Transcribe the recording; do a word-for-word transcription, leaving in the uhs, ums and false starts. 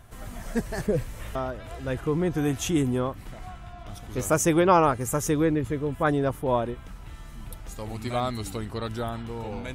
Dal commento del Cigno che sta seguendo, no, no, che sta seguendo i suoi compagni da fuori. Sto motivando, sto incoraggiando.